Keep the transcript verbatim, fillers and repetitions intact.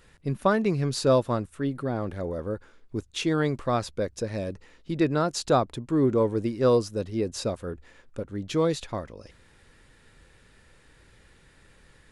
In finding himself on free ground, however, with cheering prospects ahead, he did not stop to brood over the ills that he had suffered, but rejoiced heartily.